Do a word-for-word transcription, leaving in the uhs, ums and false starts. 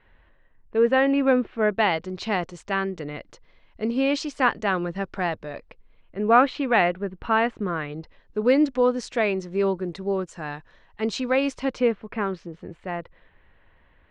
There was only room for a bed and chair to stand in it, and here she sat down with her prayer book, and while she read with a pious mind, the wind bore the strains of the organ towards her, and she raised her tearful countenance and said,